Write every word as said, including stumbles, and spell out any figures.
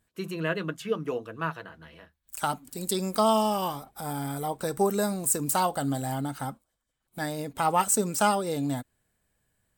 จริงๆแล้วเนี่ยมันเชื่อมโยงกันมากขนาดไหนฮะครับจริงๆก็เราเคยพูดเรื่องซึมเศร้ากันมาแล้วนะครับในภาวะซึมเศร้าเองเนี่ย